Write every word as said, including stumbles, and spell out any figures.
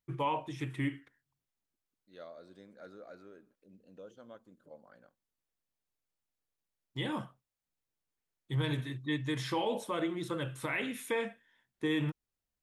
sympathischer Typ. Ja, also den, also, also in, in Deutschland mag den kaum einer. Ja, ich meine, der, der Scholz war irgendwie so eine Pfeife, den